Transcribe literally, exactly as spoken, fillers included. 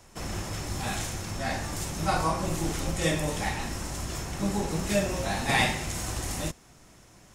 À, đây, chúng ta có công cụ thống kê mô tả. Công cụ thống kê mô tả này